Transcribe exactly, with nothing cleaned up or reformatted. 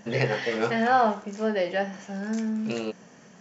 and a lot of people they just uh